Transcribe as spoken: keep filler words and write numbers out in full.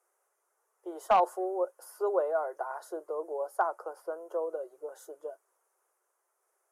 比绍夫斯韦尔达是德国萨克森州的一个市镇。